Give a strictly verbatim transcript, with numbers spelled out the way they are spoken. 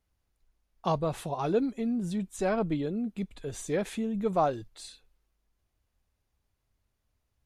Aber vor allem in Südserbien gibt es sehr viel Gewalt.